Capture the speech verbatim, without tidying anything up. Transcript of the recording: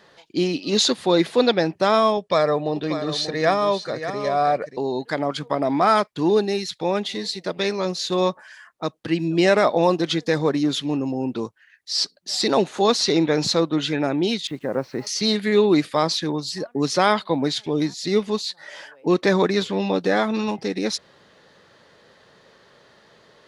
E isso foi fundamental para o mundo industrial, a criar o Canal de Panamá, túneis, pontes, e também lançou a primeira onda de terrorismo no mundo. Se não fosse a invenção do dinamite, que era acessível e fácil usar como explosivos, o terrorismo moderno não teria